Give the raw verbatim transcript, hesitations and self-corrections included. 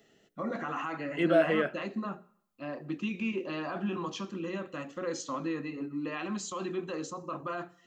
اقول لك على حاجه، ايه احنا بقى اللعيبه هي؟ بتاعتنا آه، بتيجي آه، قبل الماتشات اللي هي بتاعت فرق السعوديه دي، الاعلام السعودي بيبدا يصدر بقى